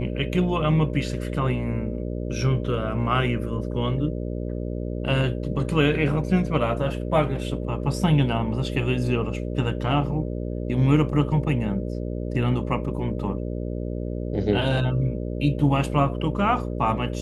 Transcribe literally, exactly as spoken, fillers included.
Aquilo é uma pista que fica ali em, junto à Maia, Vila de Conde. Uh, tipo, aquilo é, é relativamente barato. Acho que pagas, pá, posso estar enganado, mas acho que é dois euros por cada carro e um euro por acompanhante, tirando o próprio condutor. Uhum. Um, e tu vais para lá com o teu carro, pá, metes